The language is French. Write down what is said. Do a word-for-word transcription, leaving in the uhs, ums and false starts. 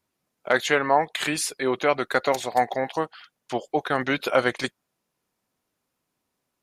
Actuellement, Chris est auteur de quatorze rencontres pour aucun but avec l'équipe.